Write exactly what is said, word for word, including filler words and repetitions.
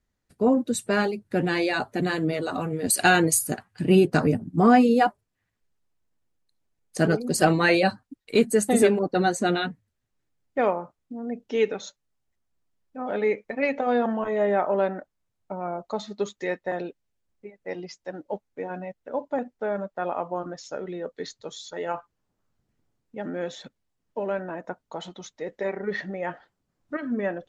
koulutuspäällikkönä ja tänään meillä on myös äänessä Riita ja Maija. Sanotko sä, Maija, itsestäsi no, muutaman sanan? Joo, no niin, kiitos. Joo, eli Riita Oja-Maija ja olen äh, kasvatustieteellisten oppiaineiden opettajana täällä avoimessa yliopistossa ja, ja myös olen näitä kasvatustieteen ryhmiä, ryhmiä nyt